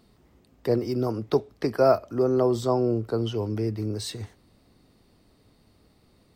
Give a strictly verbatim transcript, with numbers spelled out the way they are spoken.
Kan i nomh tuk tikah luan lo zong kan zuam ve ding a si.